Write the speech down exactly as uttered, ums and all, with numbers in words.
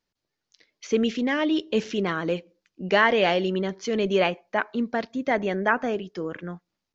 Semifinali e finale: gare a eliminazione diretta in partita di andata e ritorno.